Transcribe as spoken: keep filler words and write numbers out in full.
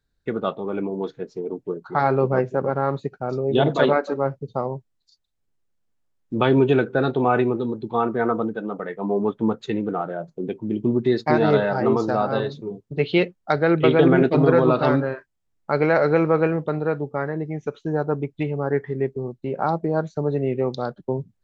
ये बताता हूँ पहले मोमोज कैसे हैं, रुको एक खा मिनट लो भाई दिखाता साहब, हूँ। आराम से खा लो, एकदम यार भाई, चबा चबा के खाओ। भाई मुझे लगता है ना तुम्हारी मतलब दुकान पे आना बंद करना पड़ेगा। मोमोज तुम अच्छे नहीं बना रहे आजकल, देखो बिल्कुल भी टेस्ट नहीं आ अरे रहा है यार, भाई नमक ज्यादा है साहब, इसमें। देखिए, अगल ठीक है, बगल में मैंने तुम्हें पंद्रह बोला था। दुकान है। अगला अगल बगल में पंद्रह दुकान है, लेकिन सबसे ज्यादा बिक्री हमारे ठेले पे होती है। आप यार समझ नहीं रहे हो बात को।